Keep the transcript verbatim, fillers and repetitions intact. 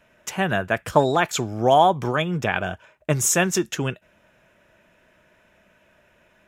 antenna that collects raw brain data and sends it to an